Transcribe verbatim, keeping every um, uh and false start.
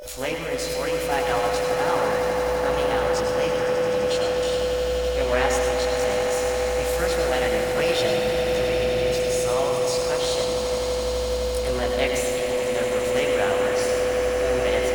Labor is forty-five dollars per hour. How many hours of labor are you charge? There were asked each exams. We first will write an equation that we can use to solve this question and let x equal the number of labor hours.